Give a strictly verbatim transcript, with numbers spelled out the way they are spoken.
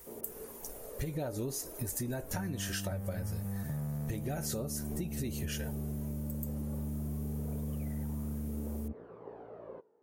Pegasus ist die lateinische Schreibweise, Pegasos die griechische.